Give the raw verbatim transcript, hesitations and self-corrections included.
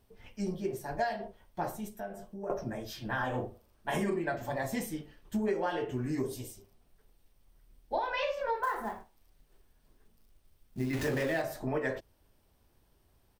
Ingie ni saa gani? Persistence huwa tunaishi nayo. Na hiyo ndio inatufanya sisi tuwe wale tulio sisi. Wewe umeishi Mombasa? Nilitembelea siku moja